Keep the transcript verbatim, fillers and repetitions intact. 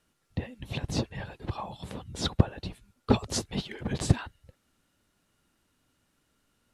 Der inflationäre Gebrauch von Superlativen kotzt mich übelst an.